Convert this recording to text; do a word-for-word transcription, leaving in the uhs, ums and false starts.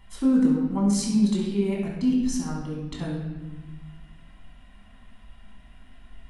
Through them one seems to hear a deep-sounding tone.